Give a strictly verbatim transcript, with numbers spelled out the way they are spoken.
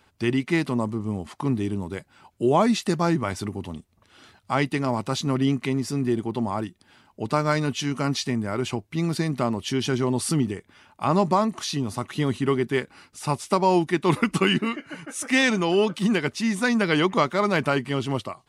デリケートな部分を含んでいるので、お会いして売買することに。相手が私の隣県に住んでいることもあり、お互いの中間地点であるショッピングセンターの駐車場の隅で、あのバンクシーの作品を広げて札束を受け取るというスケールの大きいんだか小さいんだかよくわからない体験をしました。